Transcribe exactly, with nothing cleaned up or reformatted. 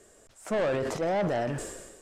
företräder